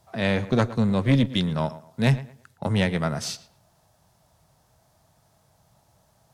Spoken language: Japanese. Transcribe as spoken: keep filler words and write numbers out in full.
えー、福田くんのフィリピンのね、お土産話。